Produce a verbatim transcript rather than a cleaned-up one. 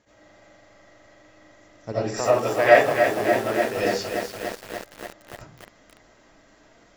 Александр Гайдов.